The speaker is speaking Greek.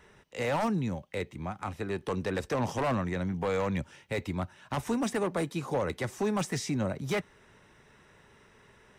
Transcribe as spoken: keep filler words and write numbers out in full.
αιώνιο αίτημα, αν θέλετε των τελευταίων χρόνων, για να μην πω αιώνιο αίτημα, αφού είμαστε ευρωπαϊκή χώρα και αφού είμαστε σύνορα, γιατί